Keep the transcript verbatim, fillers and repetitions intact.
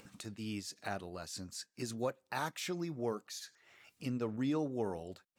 to these adolescents is what actually works in the real world